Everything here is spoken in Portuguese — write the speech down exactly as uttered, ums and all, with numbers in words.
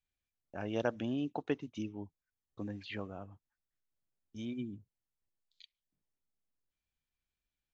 Aí era bem competitivo quando a gente jogava. E